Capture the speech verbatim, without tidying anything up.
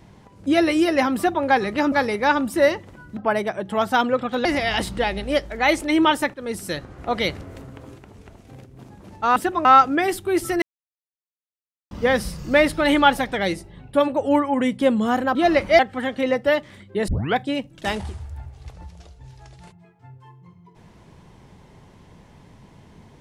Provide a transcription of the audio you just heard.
ये ले ये ले हमसे पंगा लेके हमका लेगा हमसे पड़ेगा थोड़ा सा हम लोग थोड़ा ड्रैगन ये गाइस नहीं मार सकते मैं इससे। ओके हमसे पंगा मैं इसको इससे नहीं यस मैं इसको नहीं मार सकता गाइस तो हमको उड़ उड़ी के मारना। ये ले एक परसेंट खेल लेते हैं। Yes lucky thank you.